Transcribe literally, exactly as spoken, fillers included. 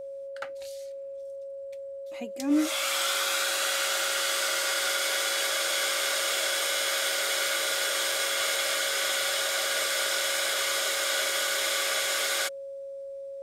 Pegando.